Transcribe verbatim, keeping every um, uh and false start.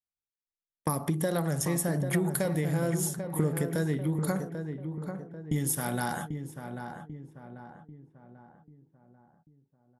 Papita a la francesa, Papita a la yuca, francesa, dejas yuca, croquetas dejas de yuca croquetas de yuca y y ensalada. ensalada, y ensalada, y ensalada, y ensalada.